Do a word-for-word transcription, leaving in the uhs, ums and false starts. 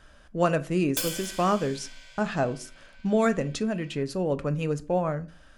One of these was his father's, a house more than two hundred years old when he was born.